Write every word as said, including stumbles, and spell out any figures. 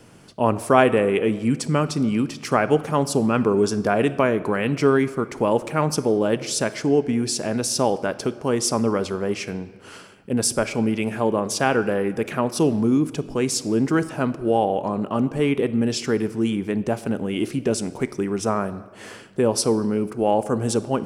On Friday, a Ute Mountain Ute Tribal Council member was indicted by a grand jury for twelve counts of alleged sexual abuse and assault that took place on the reservation. In a special meeting held on Saturday, the council moved to place Lindrith Hemp Wall on unpaid administrative leave indefinitely if he doesn't quickly resign. They also removed Wall from his appointment